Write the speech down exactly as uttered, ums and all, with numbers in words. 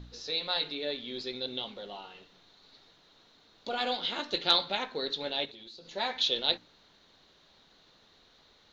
Same idea using the number line. But I don't have to count backwards when I do subtraction. I